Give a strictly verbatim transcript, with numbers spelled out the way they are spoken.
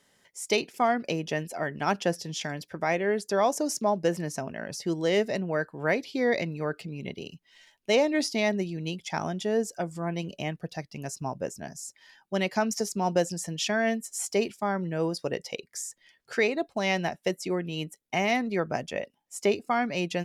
State Farm agents are not just insurance providers, they're also small business owners who live and work right here in your community. They understand the unique challenges of running and protecting a small business. When it comes to small business insurance, State Farm knows what it takes. Create a plan that fits your needs and your budget. State Farm agents